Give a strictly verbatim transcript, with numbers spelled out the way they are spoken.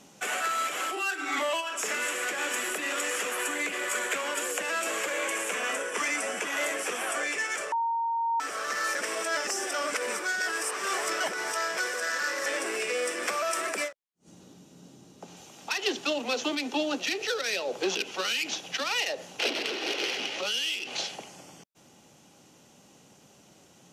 Filled my swimming pool with ginger ale. Is it Frank's? Try it. Thanks.